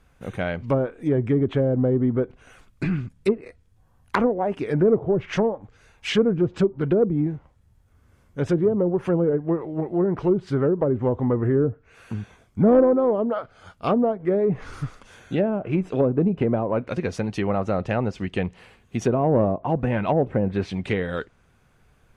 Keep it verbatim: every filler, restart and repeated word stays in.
Okay. But, yeah, Giga Chad maybe. But it, I don't like it. And then, of course, Trump should have just took the W and said, yeah, man, we're friendly. We're, we're, we're inclusive. Everybody's welcome over here. Mm-hmm. No, no, no, I'm not I'm not gay. Yeah, he's well, then he came out, I think I sent it to you when I was out of town this weekend. He said, I'll, uh, I'll ban all transition care.